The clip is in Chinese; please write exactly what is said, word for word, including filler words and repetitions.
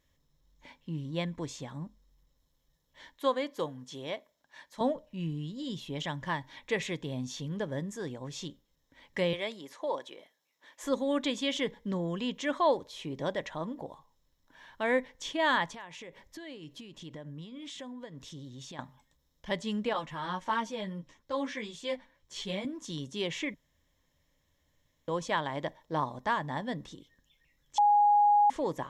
语焉不详。作为总结，从语义学上看，这是典型的文字游戏，给人以错觉，似乎这些是努力之后取得的成果，而恰恰是最具体的民生问题一项。他经调查发现，都是一些前几届市留下来的老大难问题，复杂